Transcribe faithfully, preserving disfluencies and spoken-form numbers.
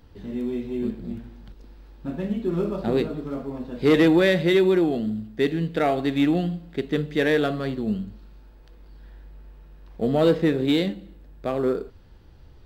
Herewe herewe ruang, pedun trau de virung que tempiere la maïdung. Au mois de février, par le